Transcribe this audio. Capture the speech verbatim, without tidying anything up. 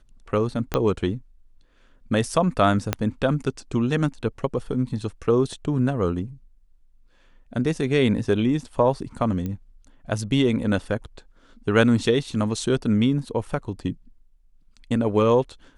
prose and poetry, may sometimes have been tempted to limit the proper functions of prose too narrowly. And this again is at least false economy, as being in effect the renunciation of a certain means or faculty, in a world